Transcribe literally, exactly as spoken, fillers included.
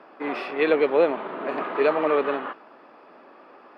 Y es lo que podemos, tiramos con lo que tenemos.